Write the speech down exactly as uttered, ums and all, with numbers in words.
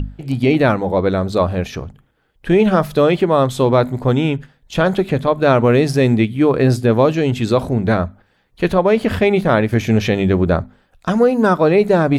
دیگه‌ای در مقابلم ظاهر شد. تو این هفته‌هایی که با هم صحبت می‌کنیم چند تا کتاب درباره زندگی و ازدواج و این چیزا خوندم. کتابایی که خیلی تعریفشون رو شنیده بودم. اما این مقاله ده